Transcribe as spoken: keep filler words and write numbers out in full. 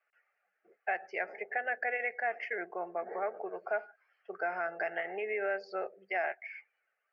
Ati “Afurika n'akarere kacu bigomba guhaguruka tugahangana n'ibibazo byacu